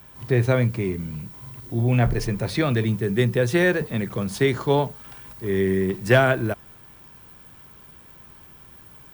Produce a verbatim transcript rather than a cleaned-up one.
Ustedes saben que um, hubo una presentación del intendente ayer en el Consejo, eh, ya la